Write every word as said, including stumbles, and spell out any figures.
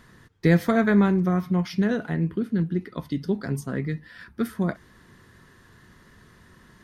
Der Feuerwehrmann warf noch schnell einen prüfenden Blick auf die Druckanzeige, bevor